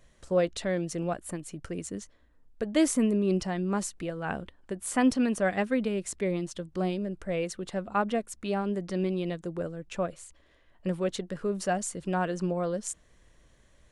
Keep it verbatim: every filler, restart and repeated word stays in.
employ terms in what sense he pleases, but this in the meantime must be allowed, that sentiments are every day experienced of blame and praise which have objects beyond the dominion of the will or choice, and of which it behooves us, if not as moralists,